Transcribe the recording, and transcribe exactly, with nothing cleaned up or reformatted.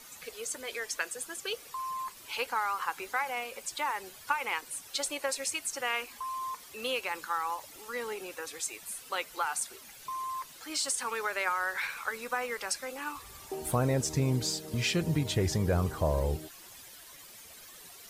Could you submit your expenses this week? Hey Carl, happy Friday. It's Jen, finance. Just need those receipts today. Me again, Carl. Really need those receipts, like last week. Please just tell me where they are. Are you by your desk right now? Finance teams, you shouldn't be chasing down Carl.